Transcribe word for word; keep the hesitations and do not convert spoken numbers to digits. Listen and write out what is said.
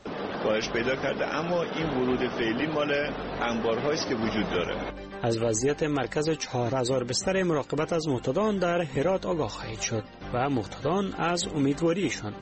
کاهش پیدا کرده، اما این ورود فعلی مال انبارهاییست که وجود داره. از وضعیت مرکز چهار هزار بستر مراقبت از معتادان در هرات آگاه خواهید شد و معتادان از امیدواریشان